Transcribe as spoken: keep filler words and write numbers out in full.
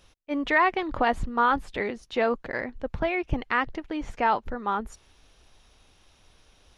In Dragon Quest Monsters Joker, the player can actively scout for monsters.